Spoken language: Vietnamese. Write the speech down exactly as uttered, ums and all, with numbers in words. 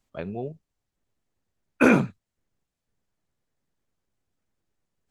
bạn muốn